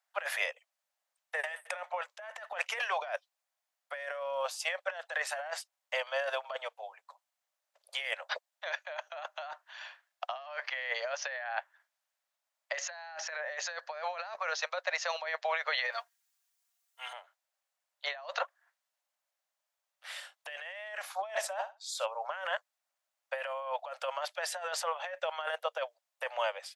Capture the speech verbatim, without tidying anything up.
prefieres? Teletransportarte a cualquier lugar, pero siempre aterrizarás en medio de un baño público lleno. Ok, o sea, esa, eso de poder volar, pero siempre aterrizar en un baño público lleno. Uh-huh. ¿Y la otra? Tener fuerza sobrehumana, pero cuanto más pesado es el objeto, más lento te, te mueves.